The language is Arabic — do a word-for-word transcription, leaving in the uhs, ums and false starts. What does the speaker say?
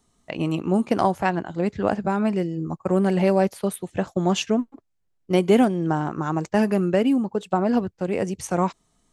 يعني ممكن اه فعلا اغلبيه الوقت بعمل المكرونه اللي هي وايت صوص وفراخ ومشروم. نادرا ما ما عملتها جمبري، وما كنتش بعملها بالطريقه دي بصراحه.